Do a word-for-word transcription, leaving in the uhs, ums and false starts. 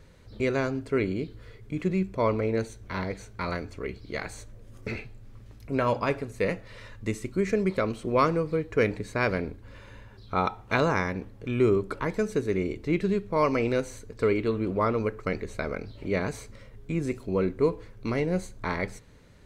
ln three e to the power minus x ln three. Yes. Now I can say this equation becomes one over twenty-seven uh, ln, look, I can say that three to the power minus three, it will be one over twenty-seven, yes, is equal to minus x